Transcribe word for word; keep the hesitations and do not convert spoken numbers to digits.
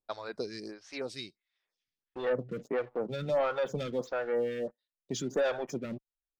digamos, de to- de- sí o sí. Cierto, cierto. No, no, no es una cosa que, que suceda mucho tampoco.